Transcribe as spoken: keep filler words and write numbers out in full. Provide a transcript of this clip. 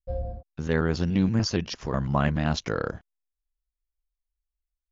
There is a new message for my master.